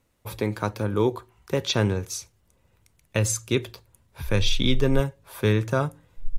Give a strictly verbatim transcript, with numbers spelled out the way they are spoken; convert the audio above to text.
auf den Katalog der Channels. Es gibt verschiedene Filter,